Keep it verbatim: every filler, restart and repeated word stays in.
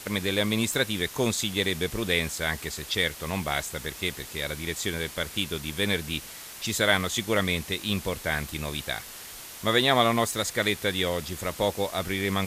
delle amministrative consiglierebbe prudenza, anche se certo non basta, perché perché alla direzione del partito di venerdì ci saranno sicuramente importanti novità. Ma veniamo alla nostra scaletta di oggi, fra poco apriremo